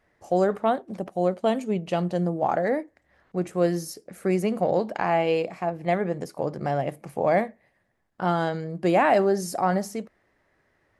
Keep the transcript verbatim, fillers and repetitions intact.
polar plunge, the polar plunge, we jumped in the water, which was freezing cold. I have never been this cold in my life before. Um, but yeah, it was honestly